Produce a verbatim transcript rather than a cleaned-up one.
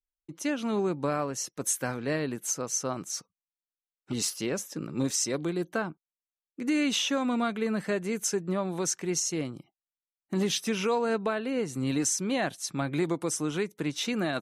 Безмятежно улыбалась, подставляя лицо солнцу. Естественно, мы все были там. Где еще мы могли находиться днем в воскресенье? Лишь тяжелая болезнь или смерть могли бы послужить причиной